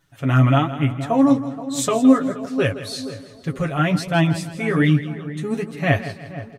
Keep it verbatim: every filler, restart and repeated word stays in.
phenomena, a total solar eclipse, to put Einstein's theory to the test.